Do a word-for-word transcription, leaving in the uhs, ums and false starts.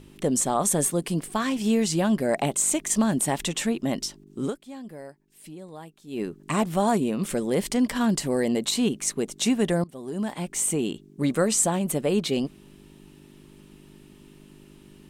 themselves as looking five years younger at six months after treatment. Look younger, feel like you. Add volume for lift and contour in the cheeks with Juvederm Voluma X C. Reverse signs of aging.